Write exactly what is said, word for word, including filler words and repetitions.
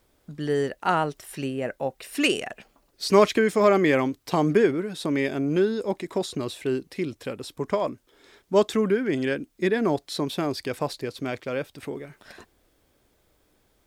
blir allt fler och fler. Snart ska vi få höra mer om Tambur som är en ny och kostnadsfri tillträdesportal. Vad tror du, Ingrid? Är det något som svenska fastighetsmäklare efterfrågar?